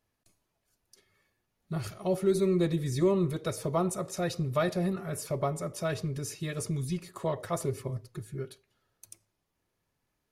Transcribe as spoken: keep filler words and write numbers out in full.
Nach Auflösung der Division wird das Verbandsabzeichen weiterhin als Verbandsabzeichen des Heeresmusikkorps Kassel fortgeführt.